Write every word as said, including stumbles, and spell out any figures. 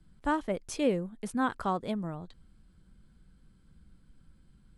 Prophet two is not called Emerald.